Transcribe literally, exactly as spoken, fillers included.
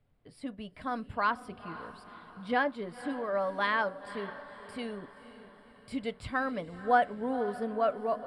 who become prosecutors, judges who are allowed to to to determine what rules and what ro